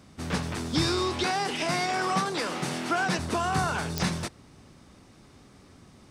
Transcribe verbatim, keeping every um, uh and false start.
You get hair on your private parts.